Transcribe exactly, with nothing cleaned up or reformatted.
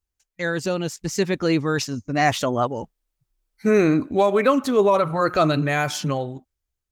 Arizona specifically versus the national level? Hmm. Well, we don't do a lot of work on the national